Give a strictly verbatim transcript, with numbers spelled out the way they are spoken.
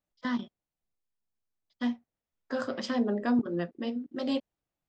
ใช่ ใช่ ก็คือ ใช่ มันก็เหมือนแบบไม่ ไม่ได้